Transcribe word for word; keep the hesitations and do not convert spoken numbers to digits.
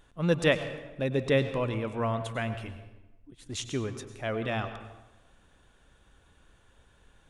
On the deck lay the dead body of Rance Rankin, which the stewards had carried out.